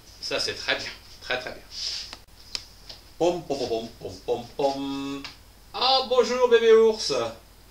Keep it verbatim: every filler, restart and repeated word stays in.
Ça, c'est très bien. Très, très bien. Pom, pom, pom, pom, pom, pom. Ah, bonjour, bébé ours.